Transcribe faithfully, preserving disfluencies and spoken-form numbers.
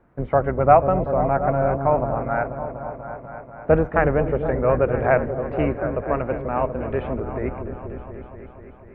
constructed without them, so I'm not going to call them on that. That is kind of interesting, though, that it had teeth at the front of its mouth in addition to the beak.